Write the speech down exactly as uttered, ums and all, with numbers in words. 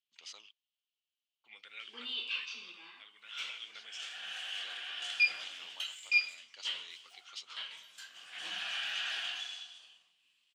la sala. Como tener alguna alguna alguna mesa. Claro, como los humanos para en caso de cualquier cosa.